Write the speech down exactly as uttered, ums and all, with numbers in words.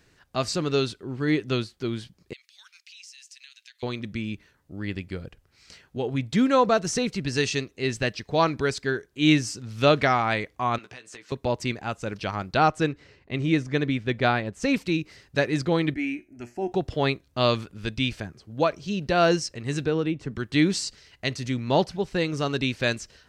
of some of those re- those those important pieces to know that they're going to be really good. What we do know about the safety position is that Jaquan Brisker is the guy on the Penn State football team outside of Jahan Dotson, and he is going to be the guy at safety that is going to be the focal point of the defense. What he does and his ability to produce and to do multiple things on the defense,